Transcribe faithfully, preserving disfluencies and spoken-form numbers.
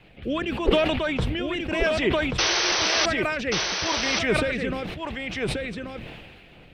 O único dono dois mil e treze. dois mil e treze. Garagem por vinte e seis e nove. Por vinte e seis e nove.